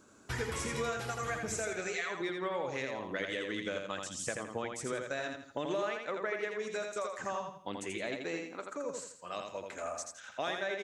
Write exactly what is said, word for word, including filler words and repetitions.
Welcome to another episode of the Albion Roar here on Radio Reverb ninety-seven point two F M, online at radio reverb dot com, on D A B, and of course on our podcast. I'm A D